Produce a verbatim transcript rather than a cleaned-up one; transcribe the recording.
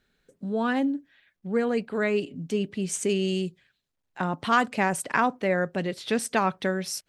one really great D P C uh, podcast out there, but it's just doctors.